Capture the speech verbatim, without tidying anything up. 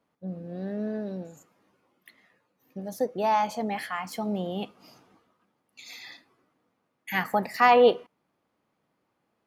อืม รู้สึกแย่ใช่ไหมคะช่วงนี้? หาคนไข้